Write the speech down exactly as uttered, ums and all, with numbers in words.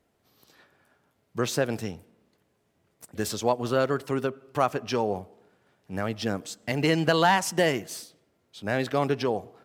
Verse seventeen. This is what was uttered through the prophet Joel. And now he jumps. And in the last days, so now he's gone to Joel.